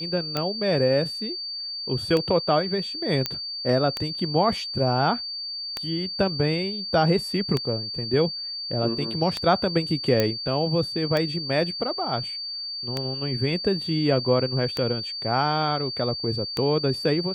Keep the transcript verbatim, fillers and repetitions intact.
ainda não merece o seu total investimento. Ela tem que mostrar que também está recíproca, entendeu? Ela tem que Uhum. mostrar também que quer. Então você vai de médio para baixo. Não, não inventa de ir agora no restaurante caro, aquela coisa toda. Isso aí